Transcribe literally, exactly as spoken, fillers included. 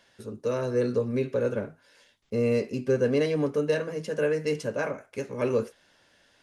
son todas del dos mil para atrás. Eh, y, pero también hay un montón de armas hechas a través de chatarra, que eso es algo